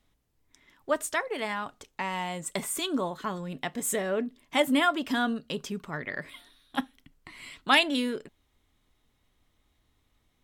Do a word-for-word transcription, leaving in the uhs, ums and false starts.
What started out as a single Halloween episode has now become a two-parter. Mind you,